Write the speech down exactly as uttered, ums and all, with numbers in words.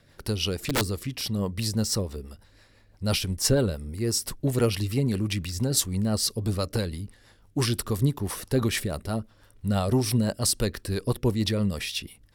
charakterze filozoficzno-biznesowym. Naszym celem jest uwrażliwienie ludzi biznesu i nas, obywateli, użytkowników tego świata, na różne aspekty odpowiedzialności.